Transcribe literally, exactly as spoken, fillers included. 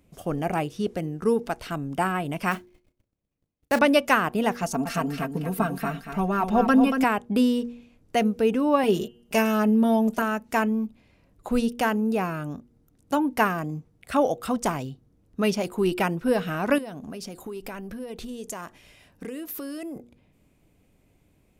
ผลอะไรที่เป็นรูปธรรมได้นะคะแต่บรรยากาศนี่แหละค่ะสำคัญค่ะคุณผู้ฟังค่ะเพราะว่าพอบรรยากาศดีเต็มไปด้วยการมองตากันคุยกันอย่างต้องการเข้าอกเข้าใจไม่ใช่คุยกันเพื่อหาเรื่องไม่ใช่คุยกันเพื่อที่จะรื้อฟื้น